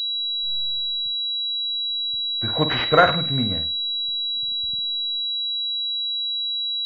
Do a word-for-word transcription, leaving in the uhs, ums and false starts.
Ты хочешь трахнуть меня?